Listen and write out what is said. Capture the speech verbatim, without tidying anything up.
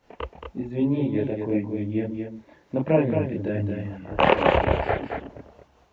Извини, я такой не ем. Но правильное питание.